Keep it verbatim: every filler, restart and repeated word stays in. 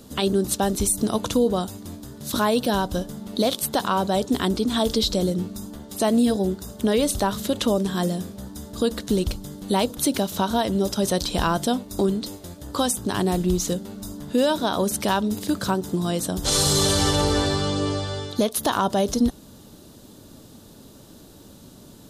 einundzwanzigsten Oktober. Freigabe. Letzte Arbeiten an den Haltestellen. Sanierung. Neues Dach für Turnhalle. Rückblick. Leipziger Pfarrer im Nordhäuser Theater und Kostenanalyse. Höhere Ausgaben für Krankenhäuser. Letzte Arbeiten